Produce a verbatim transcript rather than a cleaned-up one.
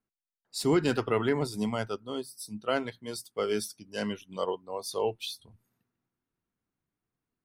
Сегодня эта проблема занимает одно из центральных мест в повестке дня международного сообщества.